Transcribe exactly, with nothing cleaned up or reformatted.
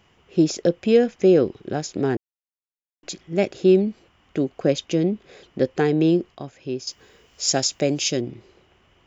His appeal failed last month, which led him to question the timing of his suspension